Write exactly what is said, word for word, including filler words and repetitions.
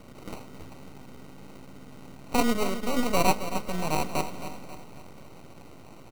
Пользуясь